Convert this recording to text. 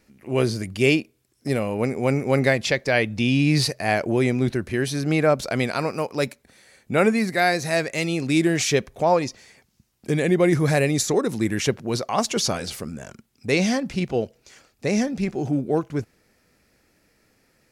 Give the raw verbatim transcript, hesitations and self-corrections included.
was the gate, you know, when, when one guy checked I Ds at William Luther Pierce's meetups. I mean, I don't know, like none of these guys have any leadership qualities. And anybody who had any sort of leadership was ostracized from them. They had people, they had people who worked with